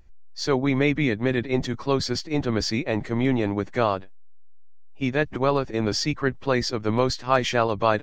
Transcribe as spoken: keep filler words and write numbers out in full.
so we may be admitted into closest intimacy and communion with God. He that dwelleth in the secret place of the Most High shall abide